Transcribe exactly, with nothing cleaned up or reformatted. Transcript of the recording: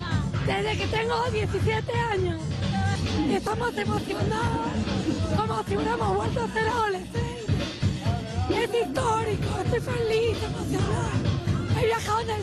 Desde que tengo diecisiete años, estamos emocionados, como si hubiéramos vuelto a ser adolescentes. Es histórico, estoy feliz, emocionada. He viajado en el